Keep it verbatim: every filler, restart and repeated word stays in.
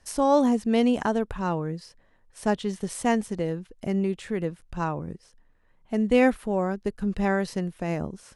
Soul has many other powers, such as the sensitive and nutritive powers, and therefore the comparison fails.